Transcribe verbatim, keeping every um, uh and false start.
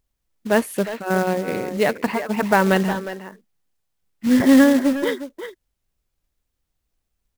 بس ف دي اكتر حاجة بحب اعملها.